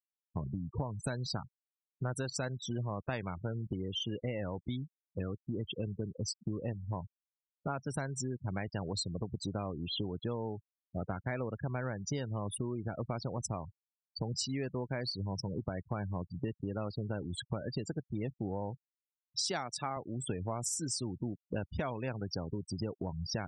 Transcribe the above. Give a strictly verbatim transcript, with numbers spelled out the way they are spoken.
好，锂矿三傻。那这三支哈代码分别是 A L B、L T H N 跟 S Q M 哈。那这三支坦白讲我什么都不知道，于是我就呃打开了我的看盘软件哈，输入一下，发现我操，从七月多开始哈，从一百块哈直接跌到现在五十块，而且这个跌幅哦，下插无水花四十五度呃漂亮的角度直接往下